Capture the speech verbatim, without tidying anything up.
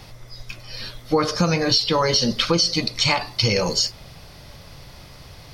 Forthcoming are stories in Twisted Cat Tales.